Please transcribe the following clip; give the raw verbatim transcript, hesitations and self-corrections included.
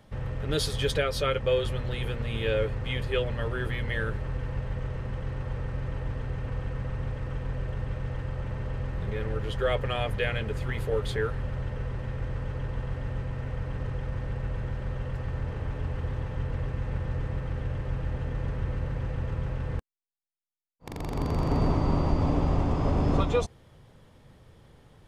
And this is just outside of Bozeman, leaving the uh, Butte Hill in my rearview mirror. Again, we're just dropping off down into Three Forks here. So just